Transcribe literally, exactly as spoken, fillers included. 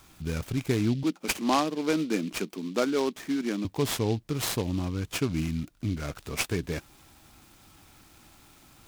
Dhe Afrika e Jugut është marrë vendim që të ndalohet hyrja në Kosovë personave që vinë nga këto shtete.